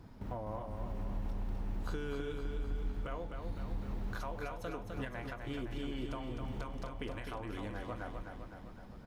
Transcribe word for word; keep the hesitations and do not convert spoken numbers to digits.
อ๋อคือแล้วเขาแล้วสรุปยังไงครับพี่พี่ต้องต้องต้องเปลี่ยนให้เขาหรือยังไงบ้างครับ